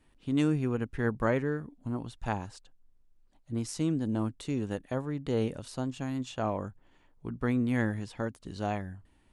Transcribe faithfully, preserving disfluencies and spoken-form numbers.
He knew he would appear brighter when it was past, and he seemed to know, too, that every day of sunshine and shower would bring nearer his heart's desire.